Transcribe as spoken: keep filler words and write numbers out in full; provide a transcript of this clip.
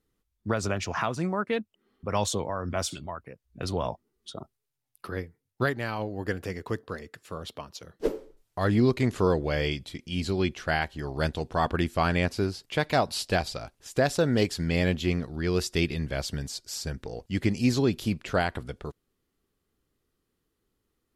residential housing market, but also our investment market as well. So great. Right now, we're going to take a quick break for our sponsor. Are you looking for a way to easily track your rental property finances? Check out Stessa. Stessa makes managing real estate investments simple. You can easily keep track of the per-